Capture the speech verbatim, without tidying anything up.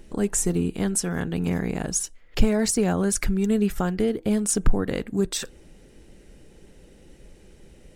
Lake City and surrounding areas. K R C L is community funded and supported, which